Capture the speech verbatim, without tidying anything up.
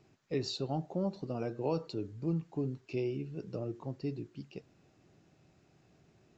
Elle se rencontre dans la grotte Boon Khun Cave dans le comté de Picket.